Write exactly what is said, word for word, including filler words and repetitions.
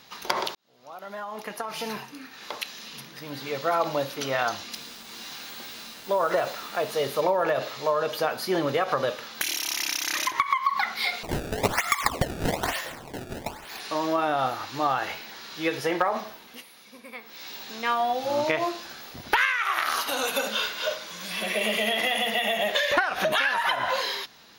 Watermelon consumption seems to be a problem with the uh, lower lip. I'd say it's the lower lip. Lower lip's not sealing with the upper lip. Oh uh, my. Do you have the same problem? No. Okay. Paraffin, paraffin.